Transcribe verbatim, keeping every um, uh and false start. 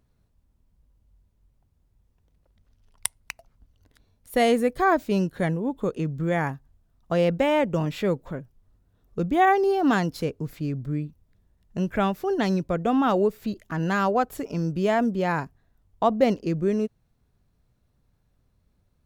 Sɛ yɛdze kaa fi Nkran rokɔ Ebire a, ɔyɛ bɛyɛ dɔnhwer kor. Obiara ne yam a nkyɛ ofi Ebire. Nkranfo na nyimpadɔm a wofi anaa wɔtse mbeambea a ɔbɛn Ebire no